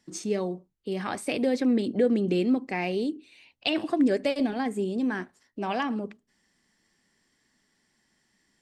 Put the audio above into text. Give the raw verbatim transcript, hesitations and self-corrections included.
chiều thì họ sẽ đưa cho mình đưa mình đến một cái, em cũng không nhớ tên nó là gì, nhưng mà nó là một